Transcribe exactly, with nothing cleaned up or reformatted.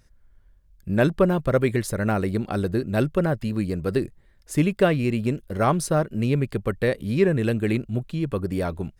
நல்பனா பறவைகள் சரணாலயம் அல்லது நல்பனா தீவு என்பது சிலிகா ஏரியின் ராம்சார் நியமிக்கப்பட்ட ஈரநிலங்களின் முக்கிய பகுதியாகும்.